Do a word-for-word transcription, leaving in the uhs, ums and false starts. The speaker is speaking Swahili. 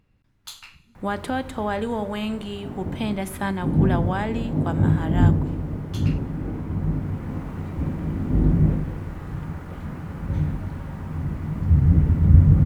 Watoto walio wengi hupenda sana kula wali kwa maharagwe.